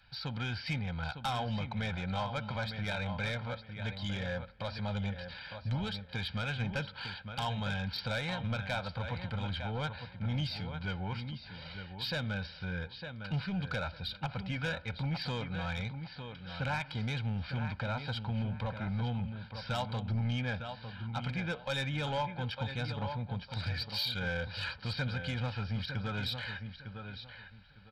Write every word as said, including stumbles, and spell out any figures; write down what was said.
Sobre cinema, Sobre há uma cinema. comédia nova uma que vai estrear em breve, daqui a aproximadamente duas, três semanas, no entanto, há uma antestreia marcada para o Porto e para Lisboa, no início de agosto. Chama-se Um Filme do Caraças. À partida é promissor, não é? Será que é mesmo um filme do caraças, como o próprio nome se autodenomina? À partida olharia logo com desconfiança para um filme com despoletes. Trouxemos aqui as nossas investigadoras